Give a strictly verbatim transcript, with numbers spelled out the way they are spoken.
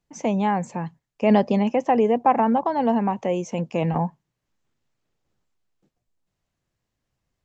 Enseñanza, que no tienes que salir de parranda cuando los demás te dicen que no.